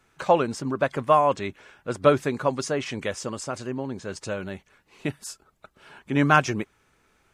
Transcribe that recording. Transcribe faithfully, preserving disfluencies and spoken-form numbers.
Collins and Rebecca Vardy as both in conversation guests on a Saturday morning, says Tony. Yes. Can you imagine me?